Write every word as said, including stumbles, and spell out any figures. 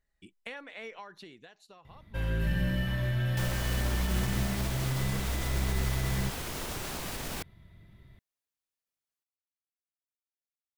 M A R T. That's the hub.